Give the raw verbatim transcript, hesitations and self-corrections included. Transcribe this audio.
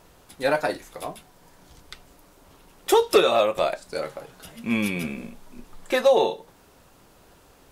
柔らかいですか？ちょっと柔らかい。ちょっと柔らかい。うん。けど、